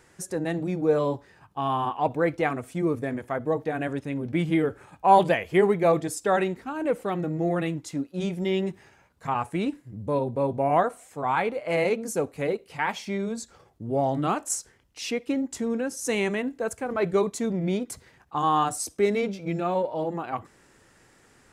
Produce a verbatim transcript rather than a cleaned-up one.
And then we will, uh, I'll break down a few of them. If I broke down everything, we'd be here all day. Here we go, just starting kind of from the morning to evening. Coffee, Bobo Bar, fried eggs, okay, cashews, walnuts, chicken, tuna, salmon. That's kind of my go-to meat. Uh, spinach, you know, oh my... Oh.